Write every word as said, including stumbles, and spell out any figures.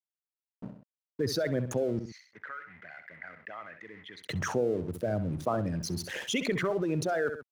This segment pulls the curtain back on how Donna didn't just control the family finances. She controlled the entire